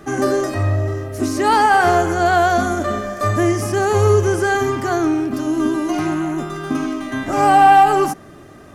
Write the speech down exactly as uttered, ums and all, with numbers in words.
fechada em seu desencanto.